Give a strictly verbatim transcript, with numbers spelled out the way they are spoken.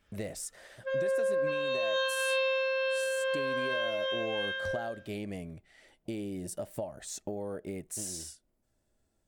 this. This doesn't mean that Stadia or cloud gaming is a farce or it's mm.